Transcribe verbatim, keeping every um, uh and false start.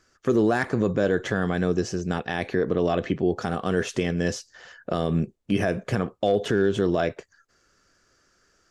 for the lack of a better term, I know this is not accurate, but a lot of people will kind of understand this. Um, you have kind of altars or like